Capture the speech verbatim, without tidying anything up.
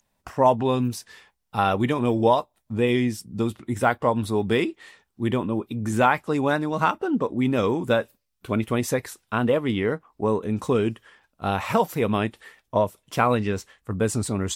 problems. Uh, we don't know what these, those exact problems will be. We don't know exactly when it will happen, but we know that twenty twenty-six and every year will include a healthy amount of challenges for business owners